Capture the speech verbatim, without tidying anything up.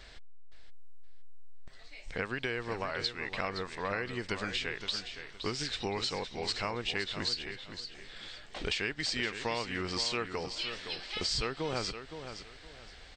Every day of our lives we encounter a variety of different shapes. Let's explore some of the most common shapes we see. The shape you see in front of you is a circle. A circle has a